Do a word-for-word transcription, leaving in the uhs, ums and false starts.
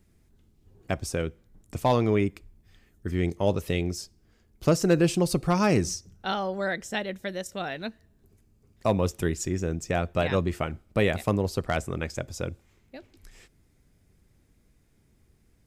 episode the following week, reviewing all the things, plus an additional surprise. Oh, we're excited for this one. Almost three seasons, yeah, but yeah. It'll be fun. But yeah, yeah, fun little surprise in the next episode. Yep.